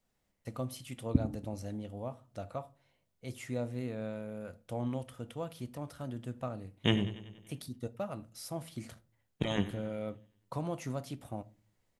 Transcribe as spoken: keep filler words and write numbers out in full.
C'est comme si tu te regardais dans un miroir, d'accord? Et tu avais euh, ton autre toi qui était en train de te parler Mhm. et qui te parle sans filtre. Donc, Mhm. euh, comment tu vas t'y prendre?